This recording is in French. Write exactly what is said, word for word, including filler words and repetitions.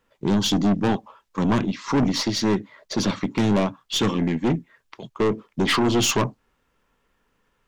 Et on se dit, bon, vraiment, il faut laisser ces, ces Africains-là se relever pour que les choses soient.